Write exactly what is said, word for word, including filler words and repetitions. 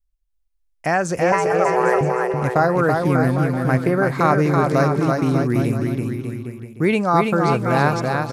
As, as, as if I were a human, my favorite hobby would likely be reading. Reading offers a vast